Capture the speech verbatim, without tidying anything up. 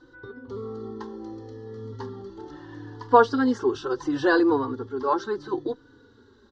Poštovani slušalci, želimo vam dobrodošlicu u